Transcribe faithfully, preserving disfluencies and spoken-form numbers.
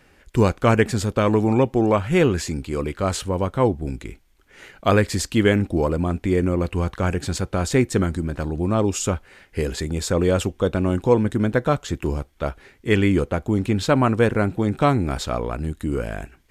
tuhatkahdeksansataaluvun lopulla Helsinki oli kasvava kaupunki. Aleksis Kiven kuoleman tienoilla tuhatkahdeksansataaseitsemänkymmentäluvun alussa Helsingissä oli asukkaita noin kolmekymmentäkaksituhatta, eli jotakuinkin saman verran kuin Kangasalla nykyään.